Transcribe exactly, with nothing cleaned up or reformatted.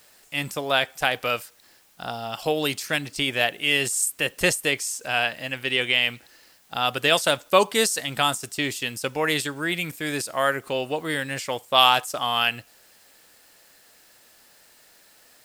intellect type of uh, holy trinity that is statistics uh, in a video game. Uh, but they also have focus and constitution. So, Bordy, as you're reading through this article, what were your initial thoughts on